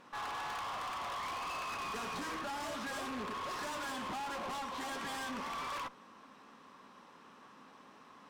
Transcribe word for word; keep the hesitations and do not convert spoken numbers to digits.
the two thousand seven Powder Puff champion,